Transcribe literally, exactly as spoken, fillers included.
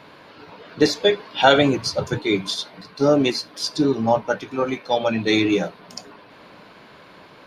Despite having its advocates, the term is still not particularly common in the area.